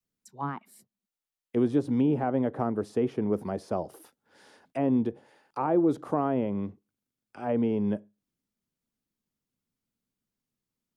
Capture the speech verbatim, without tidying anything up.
his wife. It was just me having a conversation with myself. And I was crying, I mean,